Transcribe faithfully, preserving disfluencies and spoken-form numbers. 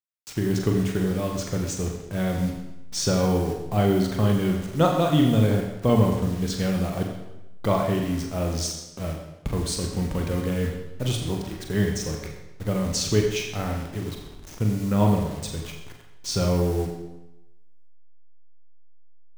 fears coming true and all this kind of stuff. Um, so I was kind of, not not even that I had FOMO from missing out on that, I got Hades as a post like one point oh game. I just loved the experience. Like I got it on Switch and it was phenomenal on Switch. So